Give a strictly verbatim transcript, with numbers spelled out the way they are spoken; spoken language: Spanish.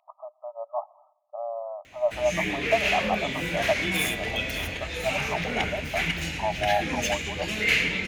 Nos damos cuenta de la mala sociedad que vivimos, sociales como una meta, como, como tú decías.